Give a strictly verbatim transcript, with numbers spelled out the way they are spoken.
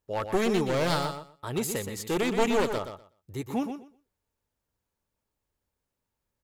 पोटूय निवळ्ळां आनी सॅमिस्टरूय बरी वता, देखून